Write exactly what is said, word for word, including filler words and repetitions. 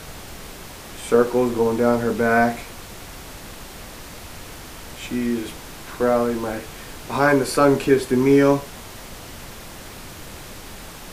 circles going down her back. She's probably my behind the sun-kissed Emil.